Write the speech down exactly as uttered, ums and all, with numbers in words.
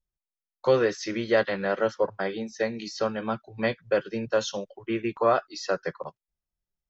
Kode Zibilaren erreforma egin zen gizon-emakumeek berdintasun juridikoa izateko.